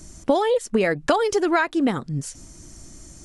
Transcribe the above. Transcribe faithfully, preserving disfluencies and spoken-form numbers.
Boys, we are going to the Rocky Mountains.